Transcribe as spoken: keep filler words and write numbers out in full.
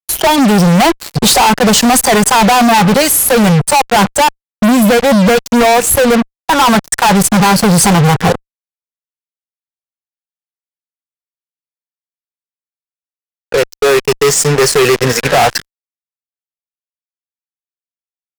Son durumda işte arkadaşıma S R T Haber muhabiri Selim Toprak'ta bizleri bekliyor. Selim, hemen vakit kaybetmeden sözü sana bırakalım. Evet, böyle sizin de söylediğiniz gibi artık